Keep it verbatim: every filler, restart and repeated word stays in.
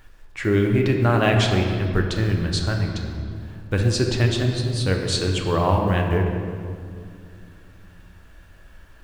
True, he did not actually importune Miss Huntington, but his attentions and services were all rendered